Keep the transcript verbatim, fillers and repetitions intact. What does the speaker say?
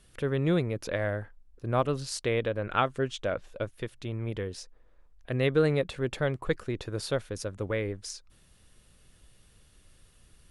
After renewing its air, the Nautilus stayed at an average depth of fifteen meters, enabling it to return quickly to the surface of the waves.